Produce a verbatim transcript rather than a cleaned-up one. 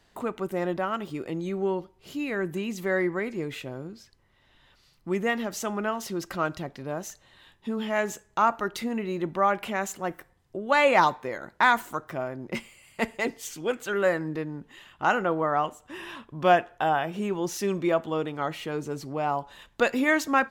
Equip with Anna Donahue, and you will hear these very radio shows. We then have someone else who has contacted us who has opportunity to broadcast like way out there, Africa and, and Switzerland and I don't know where else, but uh, he will soon be uploading our shows as well. But here's my